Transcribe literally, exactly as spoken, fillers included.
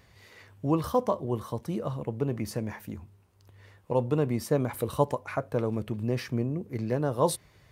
والخطأ والخطيئة ربنا بيسامح فيهم. ربنا بيسامح في الخطأ حتى لو ما تبناش منه، اللي أنا غصب